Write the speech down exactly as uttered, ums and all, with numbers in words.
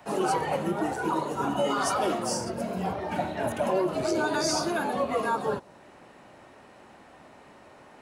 Because of Namibia's living with the United States. After all these years.